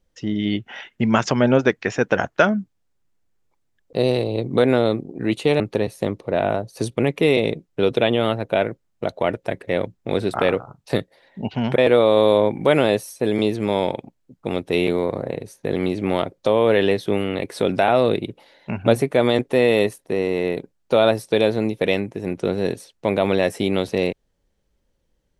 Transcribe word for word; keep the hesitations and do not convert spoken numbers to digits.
Sí, y más o menos de qué se trata. Eh, bueno, Richie eran tres temporadas. Se supone que el otro año van a sacar la cuarta, creo, o eso espero. Ah, ujú, Pero bueno, es el mismo, como te digo, es el mismo actor, él es un ex soldado y ujú, básicamente este, todas las historias son diferentes, entonces pongámosle así, no sé.